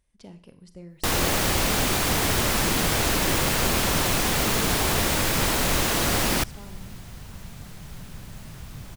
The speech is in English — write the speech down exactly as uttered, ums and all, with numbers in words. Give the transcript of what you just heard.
The jacket was there.